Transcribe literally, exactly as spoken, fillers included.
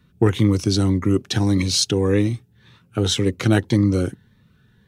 working with his own group, telling his story. I was sort of connecting the